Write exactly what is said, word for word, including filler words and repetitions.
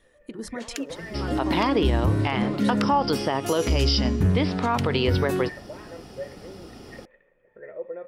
It was my teacher. A patio and a cul-de-sac location. This property is represented.